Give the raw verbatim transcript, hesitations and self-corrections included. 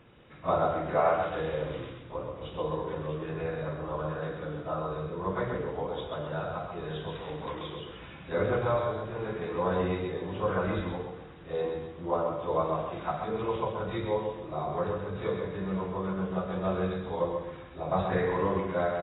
para aplicar eh, bueno, pues todo lo que nos viene de alguna manera implementado desde Europa y que luego España adquiere estos compromisos. Y a veces da la sensación de que no hay mucho realismo en cuanto a la fijación de los objetivos, la buena intención que tienen los gobiernos nacionales con la base económica